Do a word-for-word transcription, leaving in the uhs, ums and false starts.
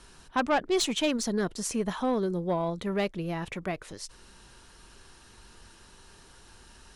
I brought Mister Jameson up to see the hole in the wall directly after breakfast.